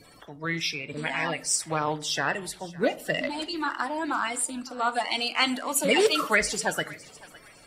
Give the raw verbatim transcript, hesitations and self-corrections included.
excruciating. My yeah. eye like swelled shut. It was horrific. Maybe my I don't know. My eyes seem to love it. And he, and also maybe I think Chris just has like